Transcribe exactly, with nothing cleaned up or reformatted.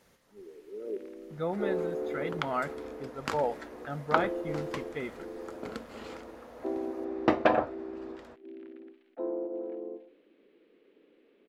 Gomez's trademark is the bold and bright hues he favors.